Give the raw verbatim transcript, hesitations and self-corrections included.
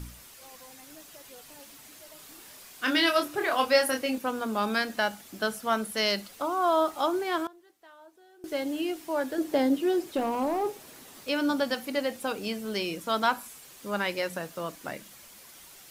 I mean, it was pretty obvious, I think, from the moment that this one said, oh, only a hundred thousand, Jenny, for this dangerous job. Even though they defeated it so easily. So that's when I guess I thought, like,